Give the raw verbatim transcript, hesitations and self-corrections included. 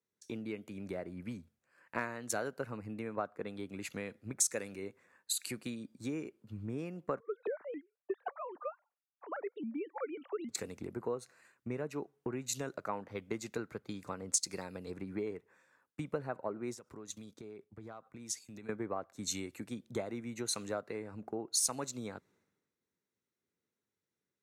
Indian team Gary Vee. And ज़्यादातर हम हिंदी में बात करेंगे, इंग्लिश में मिक्स करेंगे, क्योंकि ये मेन पर्पस करने के लिए, बिकॉज मेरा जो ओरिजिनल अकाउंट है digital Prateek on Instagram and everywhere, people have always approach me के भैया प्लीज़ हिंदी में भी बात कीजिए, क्योंकि गैरी वी जो समझाते हैं हमको समझ नहीं आता।